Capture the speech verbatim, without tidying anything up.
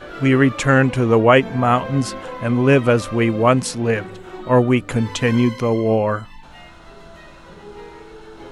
We return to the White Mountains and live as we once lived, or we continued the war.